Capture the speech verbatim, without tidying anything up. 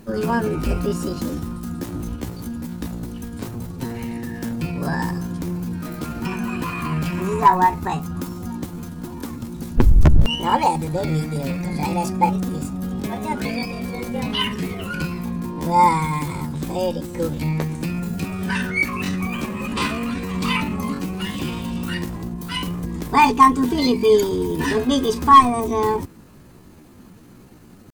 We want the precision. Wow. This is our pet. No, vabbè, the video, cioè respect this. Wow, very good. Welcome to Philippines, the biggest spider.